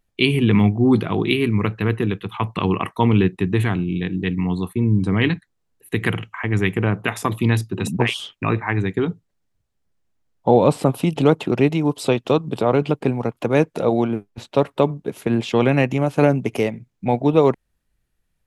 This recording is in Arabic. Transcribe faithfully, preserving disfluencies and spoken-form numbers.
ايه اللي موجود، او ايه المرتبات اللي بتتحط، او الارقام اللي بتدفع لل- للموظفين زمايلك؟ تفتكر حاجه زي كده بتحصل؟ في ناس بتستعين بص، في حاجه زي كده؟ هو اصلا في دلوقتي اوريدي ويب سايتات بتعرض لك المرتبات او الستارت اب في الشغلانه دي مثلا بكام، موجوده